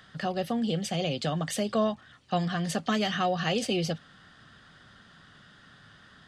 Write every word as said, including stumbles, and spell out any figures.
扣嘅風險駛離咗墨西哥，航行十八日後喺四月十。